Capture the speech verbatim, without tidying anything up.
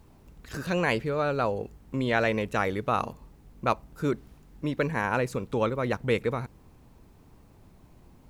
คือข้างในพี่ว่าเรามีอะไรในใจหรือเปล่าแบบคือมีปัญหาอะไรส่วนตัวหรือเปล่าอยากเบรกหรือเปล่า